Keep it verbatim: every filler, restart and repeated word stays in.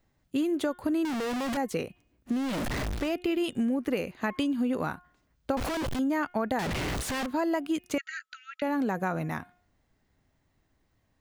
ᱤᱧ ᱡᱚᱠᱷᱚᱱᱤᱧ ᱞᱟᱹᱭ ᱞᱮᱫᱟ ᱡᱮ ᱱᱤᱭᱟᱹ ᱯᱮ ᱴᱤᱲᱤᱡ ᱢᱩᱫᱽᱨᱮ ᱦᱟᱹᱴᱤᱧ ᱦᱩᱭᱩᱜᱼᱟ, ᱛᱚᱠᱷᱚᱱ ᱤᱧᱟᱹᱜ ᱚᱨᱰᱟᱨ ᱥᱟᱨᱵᱷᱟᱨ ᱞᱟᱹᱜᱤᱫ ᱪᱮᱫᱟᱜ ᱛᱩᱨᱩᱭ ᱴᱟᱲᱟᱝ ᱞᱟᱜᱟᱣ ᱮᱱᱟ ?